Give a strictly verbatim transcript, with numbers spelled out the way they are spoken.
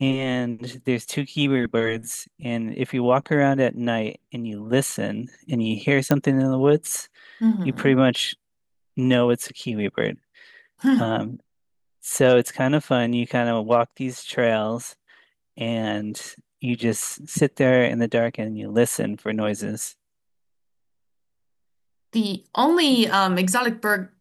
and there's two Kiwi birds. And if you walk around at night and you listen and you hear something in the woods, you pretty Hmm. much know it's a Kiwi bird. Um, so it's kind of fun. You kind of walk these trails and you just sit there in the dark and you listen for noises. The only um, exotic bird